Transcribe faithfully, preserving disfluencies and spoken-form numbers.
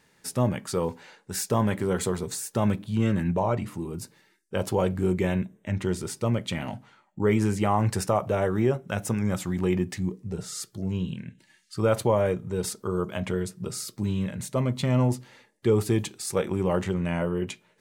stomach. So the stomach is our source of stomach yin and body fluids. That's why Gu Gen enters the stomach channel. Raises yang to stop diarrhea. That's something that's related to the spleen. So that's why this herb enters the spleen and stomach channels. Dosage slightly larger than average.